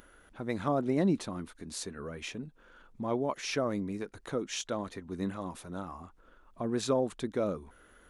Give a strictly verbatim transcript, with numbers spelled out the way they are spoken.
Having hardly any time for consideration, my watch showing me that the coach started within half an hour, I resolved to go.